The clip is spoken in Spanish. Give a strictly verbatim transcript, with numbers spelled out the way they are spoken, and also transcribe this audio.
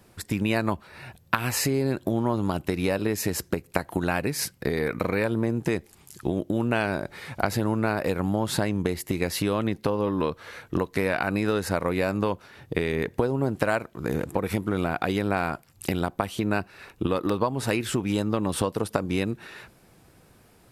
Justiniano, hacen unos materiales espectaculares, eh, realmente una hacen una hermosa investigación y todo lo, lo que han ido desarrollando. Eh, puede uno entrar, eh, por ejemplo, en la, ahí en la en la página, lo, los vamos a ir subiendo nosotros también,